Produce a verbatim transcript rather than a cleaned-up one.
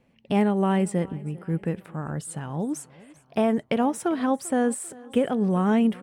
analyze it and regroup it for ourselves. And it also helps us get aligned